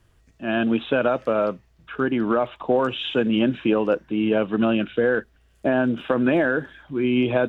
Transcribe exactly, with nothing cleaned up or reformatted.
and we set up a pretty rough course in the infield at the uh, Vermilion Fair. And from there, we had